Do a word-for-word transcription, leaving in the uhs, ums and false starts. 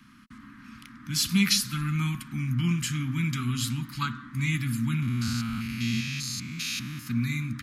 This makes the remote Ubuntu Windows look like native Windows with the name